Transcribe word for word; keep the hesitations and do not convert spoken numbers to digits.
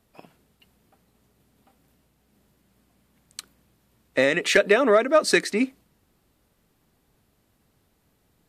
And it shut down right about sixty.